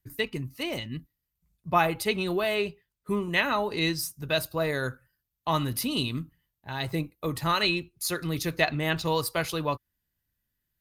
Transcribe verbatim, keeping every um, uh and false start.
thick and thin by taking away who now is the best player on the team. I think Ohtani certainly took that mantle, especially while